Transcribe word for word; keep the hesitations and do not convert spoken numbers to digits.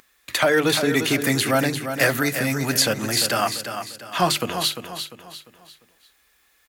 Tirelessly to keep things running, everything would suddenly stop. Hospitals,